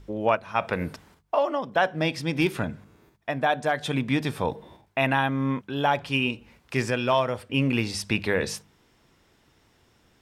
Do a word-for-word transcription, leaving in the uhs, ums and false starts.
what happened. Oh no, that makes me different. And that's actually beautiful. And I'm lucky because a lot of English speakers